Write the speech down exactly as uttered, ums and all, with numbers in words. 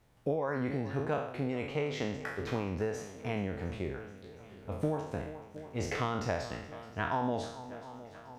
Or you can hook up communications between this and your computer. The fourth thing is contesting. Now, almost